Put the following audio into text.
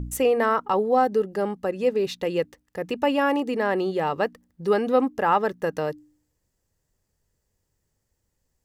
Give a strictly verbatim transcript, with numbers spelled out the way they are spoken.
सेना औवा दुर्गं पर्यवेष्टयत्, कतिपयानि दिनानि यावत् द्वन्द्वं प्रावर्तत।